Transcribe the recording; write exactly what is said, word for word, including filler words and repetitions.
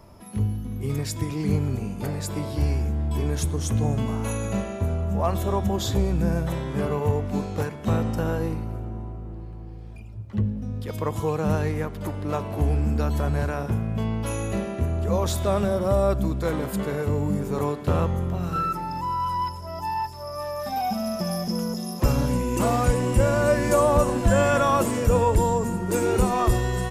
Είναι στη λίμνη, είναι στη γη, είναι στο στόμα. Ο άνθρωπος είναι νερό που περπατάει και προχωράει απ' του πλακούντα τα νερά, κι ως τα νερά του τελευταίου υδρότα πάει.